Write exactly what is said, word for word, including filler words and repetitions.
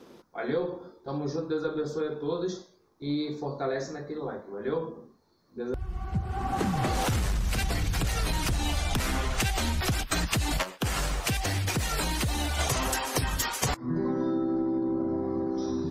Valeu? Tamo junto, Deus abençoe a todos e fortalece naquele like, valeu? Deus...